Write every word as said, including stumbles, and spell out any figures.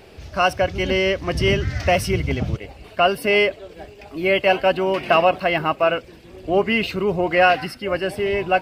खास करके लिए मचेल तहसील के लिए पूरे कल से एयरटेल का जो टावर था यहाँ पर वो भी शुरू हो गया, जिसकी वजह से